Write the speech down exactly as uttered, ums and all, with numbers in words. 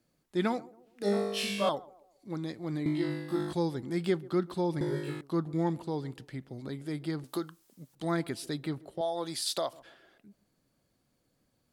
They don't cheap out when they when they give good clothing. They give good clothing. They give good warm clothing to people. They they give good blankets. They give quality stuff.